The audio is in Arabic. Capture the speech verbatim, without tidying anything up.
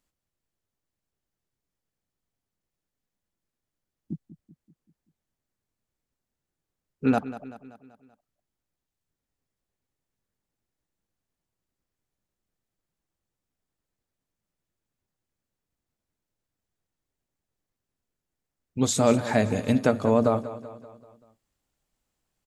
لا. بص هقول لك حاجة، انت كوضعك